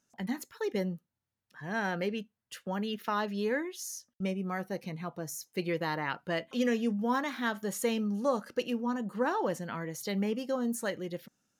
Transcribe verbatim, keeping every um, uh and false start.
And that's probably been uh, maybe twenty-five years. Maybe Martha can help us figure that out. But, you know, you want to have the same look, but you want to grow as an artist and maybe go in slightly different